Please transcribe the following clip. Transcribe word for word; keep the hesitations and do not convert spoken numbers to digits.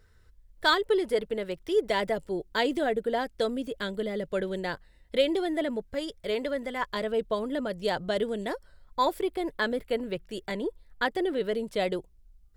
కాల్పులు జరిపిన వ్యక్తి దాదాపు ఐదు అడుగుల తొమ్మిది అంగుళాల పొడవున్న, రెండువందల ముప్పై, రెండువందల అరవై పౌండ్ల మధ్య బరువున్న ఆఫ్రికన్ అమెరికన్ వ్యక్తి అని అతను వివరించాడు.